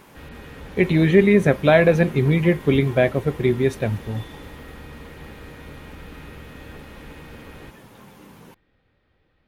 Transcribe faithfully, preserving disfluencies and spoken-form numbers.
It usually is applied as an immediate pulling back of a previous tempo.